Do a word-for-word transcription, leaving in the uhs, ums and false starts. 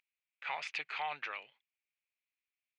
Costochondral.